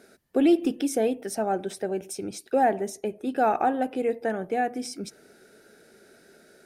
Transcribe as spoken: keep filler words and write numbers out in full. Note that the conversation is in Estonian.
Poliitik ise eitas avalduste võltsimist, öeldes, et iga allakirjutanu teadis, mis